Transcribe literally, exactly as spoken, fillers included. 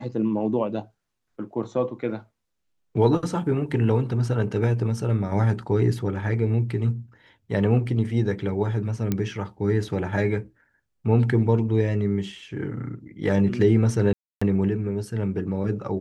الموضوع ده في الكورسات وكده. والله يا صاحبي، ممكن لو انت مثلا تابعت مثلا مع واحد كويس ولا حاجة، ممكن ايه يعني، ممكن يفيدك لو واحد مثلا بيشرح كويس ولا حاجة. ممكن برضو يعني مش يعني مم. تلاقيه مثلا يعني ملم مثلا بالمواد، او